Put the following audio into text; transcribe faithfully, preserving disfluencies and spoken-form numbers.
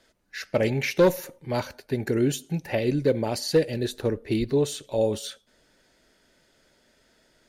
Sprengstoff macht den größten Teil der Masse eines Torpedos aus.